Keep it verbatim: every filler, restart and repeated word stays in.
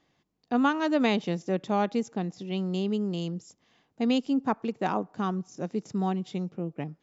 Among other measures, the authority is considering naming names by making public the outcomes of its monitoring program.